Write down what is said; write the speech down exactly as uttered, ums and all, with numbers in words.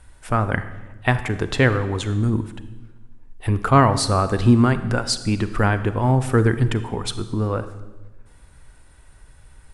Father, after the terror was removed, and Carl saw that he might thus be deprived of all further intercourse with Lilith,